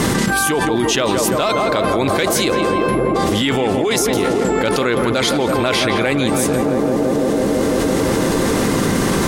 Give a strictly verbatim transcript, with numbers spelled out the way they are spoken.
Все получалось так, как он хотел. В его войске, которое подошло к нашей границе,